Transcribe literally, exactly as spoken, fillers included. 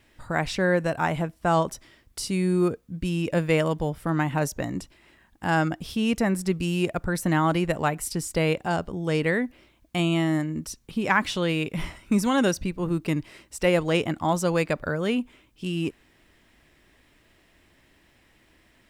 pressure that I have felt to be available for my husband. Um, he tends to be a personality that likes to stay up later. And he actually, he's one of those people who can stay up late and also wake up early. He